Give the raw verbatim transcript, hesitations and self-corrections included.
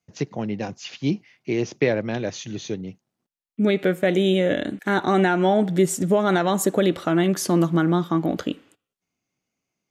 qu'on a identifiées et espérément la solutionner. Oui, ils peuvent aller euh, en amont et voir en avance c'est quoi les problèmes qui sont normalement rencontrés.